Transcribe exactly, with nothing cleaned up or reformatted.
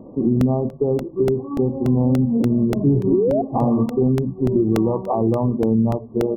The United States settlements in Mississippi and continue to develop along the Northwest